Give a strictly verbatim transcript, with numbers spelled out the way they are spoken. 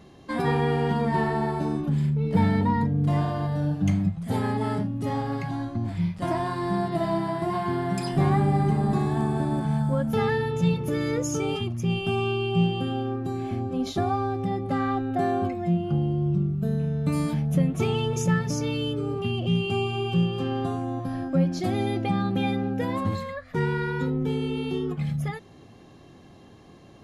我曾经仔细听你说的大道理，曾经相信你未知表面的